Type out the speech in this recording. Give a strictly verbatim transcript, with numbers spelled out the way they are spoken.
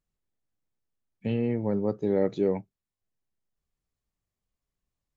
Y vuelvo a tirar yo.